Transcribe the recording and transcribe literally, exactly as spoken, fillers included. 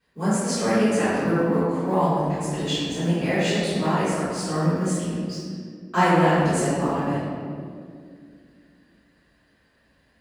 Once the story gets out, the river will crawl with expeditions and the airships rise like stormy mosquitoes. I laughed as I thought of it.